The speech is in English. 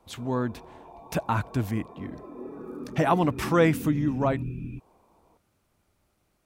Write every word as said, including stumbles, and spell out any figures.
God's word to activate you. Hey, I want to pray for you right now.